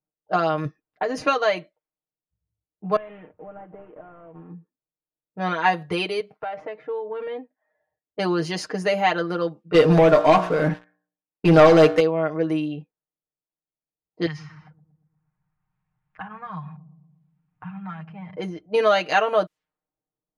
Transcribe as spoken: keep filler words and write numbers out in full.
Um, I just felt like when when I date um when I've dated bisexual women, it was just because they had a little bit more to offer. You know, like they weren't really just I don't know. I don't know. I can't. Is it, you know like I don't know.